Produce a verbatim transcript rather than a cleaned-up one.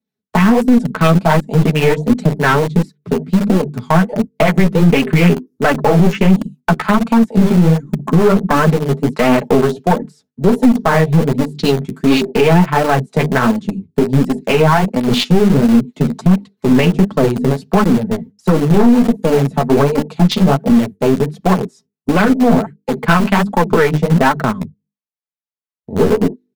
Thousands of Comcast engineers and technologists put people at the heart of everything they create, like Ogle Shaggy, a Comcast engineer who grew up bonding with his dad over sports. This inspired him and his team to create A I Highlights technology that uses A I and machine learning to detect the major plays in a sporting event, so millions of fans have a way of catching up on their favorite sports. Learn more at Comcast Corporation dot com.